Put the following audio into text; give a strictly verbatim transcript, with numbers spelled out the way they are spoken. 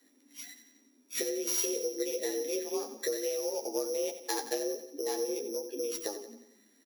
Celui-ci ouvrit un livre que Léon remet à un ami bouquiniste.